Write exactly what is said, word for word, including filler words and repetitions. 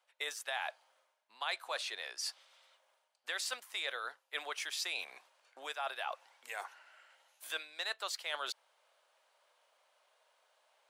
is that my question is, there's some theater in what you're seeing, without a doubt. Yeah. The minute those cameras